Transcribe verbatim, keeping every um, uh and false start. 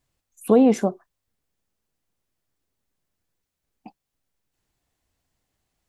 所以说，